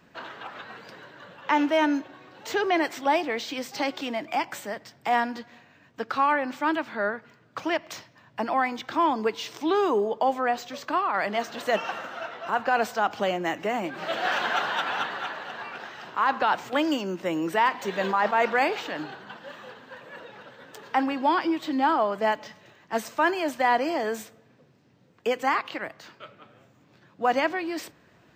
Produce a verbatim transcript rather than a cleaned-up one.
And then two minutes later, she is taking an exit, and the car in front of her clipped an orange cone, which flew over Esther's car. And Esther said, I've got to stop playing that game. I've got flinging things active in my vibration. And we want you to know that, as funny as that is, it's accurate. Whatever you